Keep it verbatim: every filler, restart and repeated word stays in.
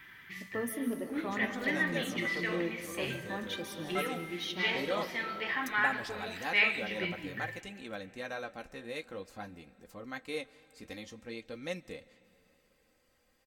A person with a chronic tendency to avoid self-consciousness may be shy. Pero vamos a validarlo, yo haré la parte de marketing y Valentía hará la parte de crowdfunding. De forma que, si tenéis un proyecto en mente